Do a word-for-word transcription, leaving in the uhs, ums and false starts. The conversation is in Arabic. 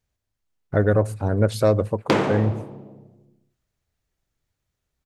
حاجة رفع عن نفسي أقعد أفكر تاني.